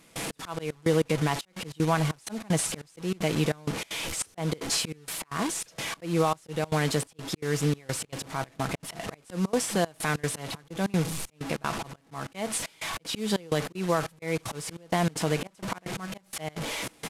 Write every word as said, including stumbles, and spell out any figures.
is probably a really good metric, because you want to have some kind of scarcity that you don't spend it too fast, but you also don't want to just take years and years to get to product market fit, right? So most of the founders that I talk to don't even think about public markets. It's usually like we work very closely with them until they get to product market fit.